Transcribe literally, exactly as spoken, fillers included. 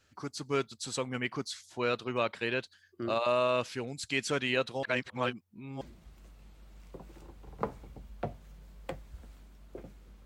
Kurz dazu sagen, wir haben eh kurz vorher drüber auch geredet. Mhm. Äh, für uns geht es halt eher darum, einfach mal